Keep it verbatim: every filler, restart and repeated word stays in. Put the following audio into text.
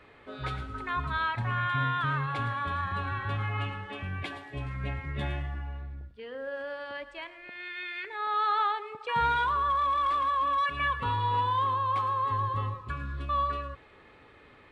ក្នុងអារម្មណ៍ជឿចិនអូនចូល